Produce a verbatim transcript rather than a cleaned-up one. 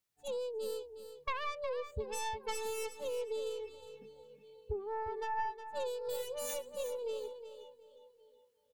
心里把你写在心里，不能心里心里。